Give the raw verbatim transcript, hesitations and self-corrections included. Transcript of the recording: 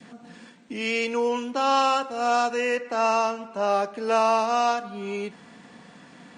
inundada de tanta claridad.